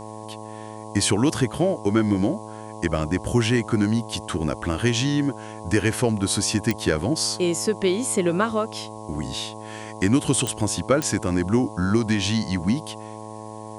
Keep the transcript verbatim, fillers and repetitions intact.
Et sur l'autre écran, au même moment, eh ben, des projets économiques qui tournent à plein régime, des réformes de société qui avancent. Et ce pays, c'est le Maroc. Oui. Et notre source principale, c'est un hebdo, l'O D J e-Week,